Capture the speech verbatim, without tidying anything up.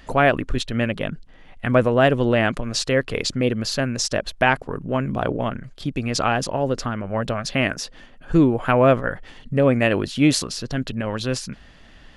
quietly pushed him in again, and by the light of a lamp on the staircase made him ascend the steps backward one by one, keeping his eyes all the time on Mordaunt's hands, who, however, knowing that it was useless, attempted no resistance.